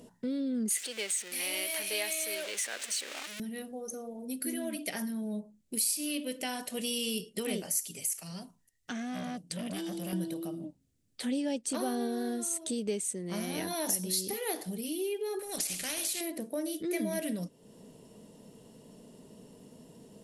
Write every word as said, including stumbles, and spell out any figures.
うん、好きですね。食べやすいです、私は。なるほど。お肉料理って、あの、牛、豚、鶏、どはい。れが好きですか？あああ、の、ドラ、なんかドラムとか鳥、も。鳥が一番好あきですね、やっあ、ああ、そしたぱり。ら鳥はもう世界中どこに行ってもあうん。るの